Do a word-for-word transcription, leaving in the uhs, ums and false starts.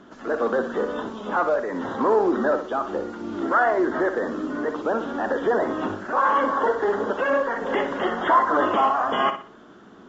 Little biscuits, covered in smooth milk chocolate. Fries dipping, sixpence and a shilling. Fries dipping, sixpence, chocolate bar.